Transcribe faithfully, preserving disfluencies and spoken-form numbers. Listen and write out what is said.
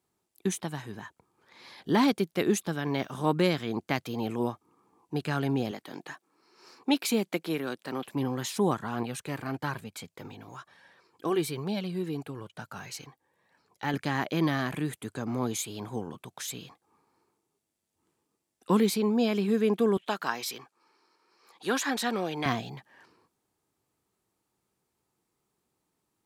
Ystävä hyvä. Lähetitte ystävänne Robertin tätini luo, mikä oli mieletöntä. Miksi ette kirjoittanut minulle suoraan, jos kerran tarvitsitte minua? Olisin mieli hyvin tullut takaisin. Älkää enää ryhtykö moisiin hullutuksiin. Olisin mieli hyvin tullut takaisin. Jos hän sanoi näin,